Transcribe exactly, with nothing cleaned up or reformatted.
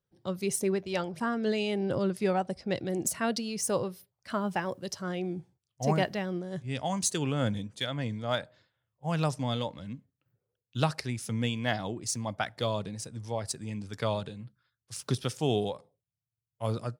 obviously with the young family and all of your other commitments, how do you sort of carve out the time to I, get down there? Yeah, I'm still learning. Do you know what I mean? Like, I love my allotment. Luckily for me now, it's in my back garden. It's at the right at the end of the garden. Because before, I, was, I